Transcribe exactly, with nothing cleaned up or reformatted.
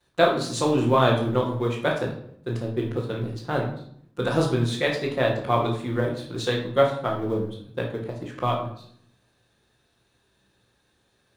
Doubtless the soldiers' wives would not have wished better than to have been put under his hands, but the husbands scarcely cared to part with a few rags for the sake of gratifying the whims of their coquettish partners.